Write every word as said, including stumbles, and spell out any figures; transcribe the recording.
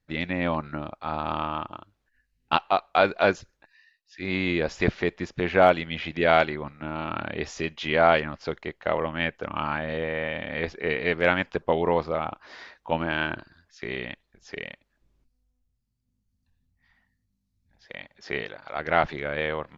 viene on- a, a- a- a- a- sì, a sti effetti speciali micidiali con eh, S G I, non so che cavolo mettono, ma è, è- è veramente paurosa come... Sì, sì, sì, sì, la, la grafica è ormai...